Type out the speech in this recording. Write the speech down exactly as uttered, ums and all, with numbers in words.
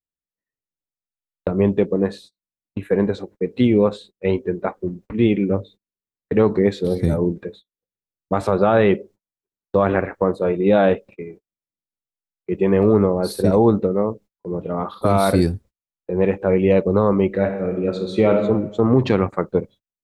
También te pones diferentes objetivos e intentas cumplirlos. Creo que eso es la Sí, adultez. Más allá de todas las responsabilidades que, que tiene uno al ser sí, adulto, ¿no? Como trabajar, coincido. tener estabilidad económica, estabilidad social, son, son muchos los factores.